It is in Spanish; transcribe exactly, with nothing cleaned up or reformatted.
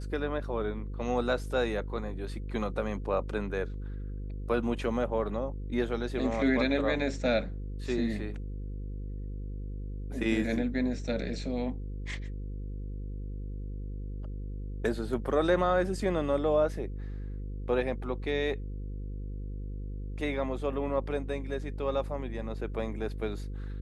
es que le mejoren como la estadía con ellos y que uno también pueda aprender, pues mucho mejor, ¿no? Y eso le sirve más Influir para en el el trabajo. bienestar, Sí, sí, sí, sí, influir en el sí. bienestar, eso, Eso es un problema a veces si uno no lo hace. Por ejemplo, que, que digamos solo uno aprende inglés y toda la familia no sepa inglés, pues